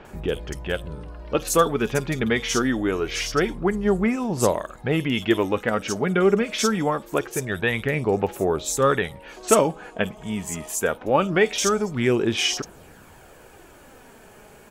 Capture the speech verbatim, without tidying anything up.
get to getting. Let's start with attempting to make sure your wheel is straight when your wheels are. Maybe give a look out your window to make sure you aren't flexing your dank angle before starting. So, an easy step one, make sure the wheel is straight.